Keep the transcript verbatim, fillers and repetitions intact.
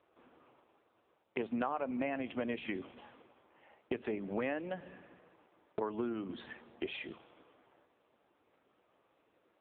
is not a management issue. It's a win or lose issue.